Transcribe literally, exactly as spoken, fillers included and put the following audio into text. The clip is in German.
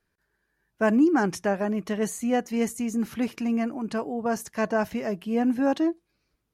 War niemand daran interessiert, wie es diesen Flüchtlingen unter Oberst Gaddafi ergehen würde?